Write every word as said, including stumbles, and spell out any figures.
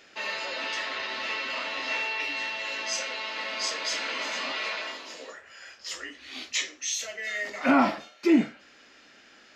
Ah, damn.